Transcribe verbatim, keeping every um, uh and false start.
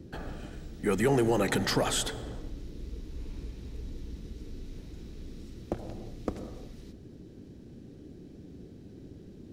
You're the only one I can trust.